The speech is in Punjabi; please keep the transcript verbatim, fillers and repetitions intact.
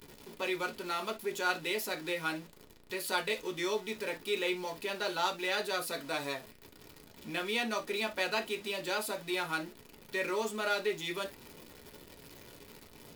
ਪਰਿਵਰਤਨਾਤਮਕ ਵਿਚਾਰ ਦੇ ਸਕਦੇ ਹਨ ਤੇ ਸਾਡੇ ਉਦਯੋਗ ਦੀ ਤਰੱਕੀ ਲਈ ਮੌਕਿਆਂ ਦਾ ਲਾਭ ਲਿਆ ਜਾ ਸਕਦਾ ਹੈ। ਨਵੀਆਂ ਨੌਕਰੀਆਂ ਪੈਦਾ ਕੀਤੀਆਂ ਜਾ ਸਕਦੀਆਂ ਹਨ ਤੇ ਰੋਜ਼ਮਰ੍ਹਾ ਦੇ ਜੀਵਨ